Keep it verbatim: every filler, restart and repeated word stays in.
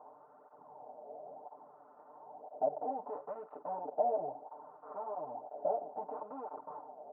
Открытие эйч энд эм, Санкт-Петербург.